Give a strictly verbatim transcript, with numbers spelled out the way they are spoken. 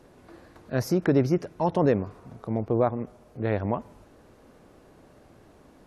ainsi que des visites en tandem, comme on peut voir derrière moi.